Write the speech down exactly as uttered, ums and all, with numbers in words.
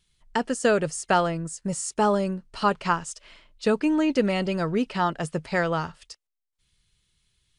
episode of Spellings, Misspelling, podcast, jokingly demanding a recount as the pair laughed.